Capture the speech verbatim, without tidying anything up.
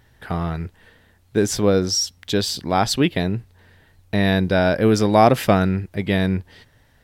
Con. This was just last weekend, and uh, it was a lot of fun. Again,